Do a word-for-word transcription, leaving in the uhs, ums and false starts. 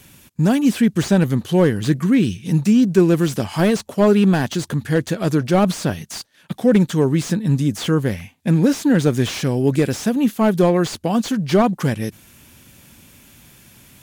ninety-three percent of employers agree Indeed delivers the highest quality matches compared to other job sites, according to a recent Indeed survey. And listeners of this show will get a seventy-five dollars sponsored job credit